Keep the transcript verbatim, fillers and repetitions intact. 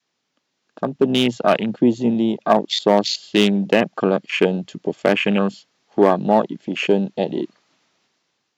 Companies are increasingly outsourcing debt collection to professionals who are more efficient at it